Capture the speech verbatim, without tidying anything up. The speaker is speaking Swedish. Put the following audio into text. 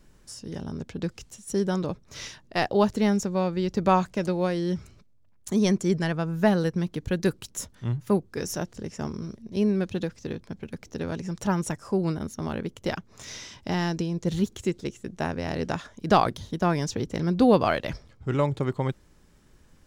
Så gällande produktsidan då. Eh, återigen så var vi ju tillbaka då i, i en tid när det var väldigt mycket produktfokus. Mm. Att liksom in med produkter, ut med produkter. Det var liksom transaktionen som var det viktiga. Eh, det är inte riktigt, riktigt där vi är idag, idag, i dagens retail. Men då var det det. Hur långt har vi kommit?